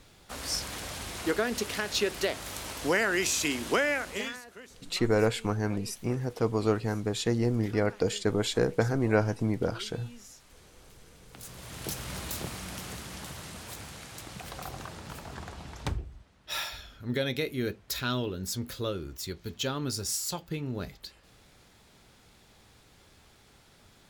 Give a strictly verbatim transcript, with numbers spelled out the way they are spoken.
You're going to catch your death. Where is she? Where is... چی براش مهم نیست. این حتی بزرگم بشه یه میلیارد داشته باشه به همین راحتی میبخشه. I'm going to get you a towel and some clothes. Your pajamas are sopping wet.